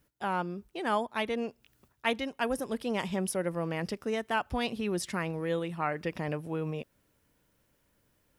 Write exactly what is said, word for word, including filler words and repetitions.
um, you know, I didn't, I didn't, I wasn't looking at him sort of romantically at that point. He was trying really hard to kind of woo me.